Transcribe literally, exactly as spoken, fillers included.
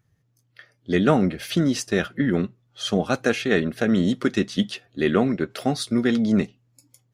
Les langues finistère-huon sont rattachées à une famille hypothétique, les langues de Trans-Nouvelle-Guinée.